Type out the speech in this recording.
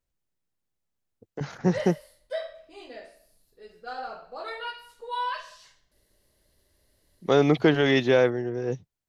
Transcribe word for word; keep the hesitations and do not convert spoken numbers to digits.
Penis, is that a butternut squash? Mano, eu nunca joguei de Ivern, velho.